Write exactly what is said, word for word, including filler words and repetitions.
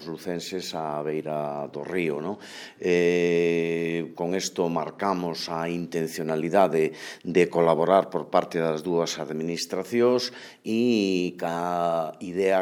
lucenses á beira do río, non? Eh, con isto marcamos a intencionalidade de colaborar por parte das dúas administracións e ca idea